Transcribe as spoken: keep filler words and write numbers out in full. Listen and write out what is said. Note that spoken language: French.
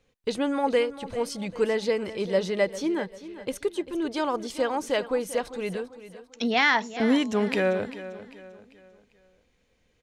Et je me demandais, tu prends aussi du collagène et de la gélatine. Est-ce que tu peux nous dire leurs différences et à quoi ils servent tous les deux? Oui, donc... Euh...